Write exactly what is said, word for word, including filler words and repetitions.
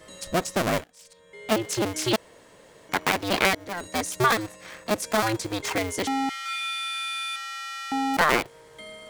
What's the latest? A T and T. That by the end of this month, it's going to be transitioned. But